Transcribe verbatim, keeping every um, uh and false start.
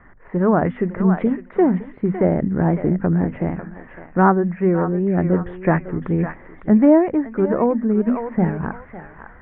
So I should conjecture, she said, rising from her chair, rather drearily and abstractedly. And there is good old Lady Sarah.